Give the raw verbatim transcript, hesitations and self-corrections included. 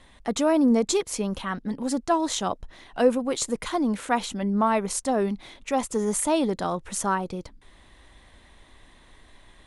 Adjoining the gypsy encampment was a doll shop, over which the cunning freshman Myra Stone, dressed as a sailor doll, presided.